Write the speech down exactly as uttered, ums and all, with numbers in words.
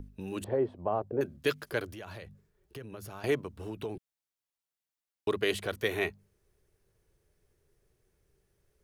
मुझे इस बात ने दिक्क कर दिया है कि मज़ाहिब भूतों को पेश करते हैं।